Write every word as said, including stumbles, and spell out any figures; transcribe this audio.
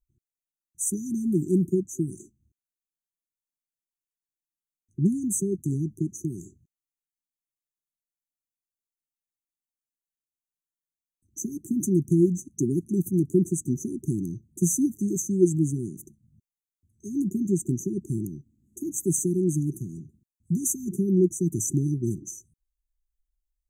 Slide in the input tray. Reinsert the output tray. Try printing a page directly from the printer's control panel to see if the issue is resolved. On the printer's control panel, touch the settings icon. This icon looks like a small winch.